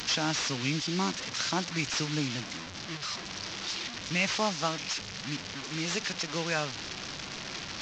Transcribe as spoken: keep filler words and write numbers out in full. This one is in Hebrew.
שלושה עשורים כמעט, התחלת בעיצוב לילדים. נכון. מאיפה עברת? מאיזה קטגוריה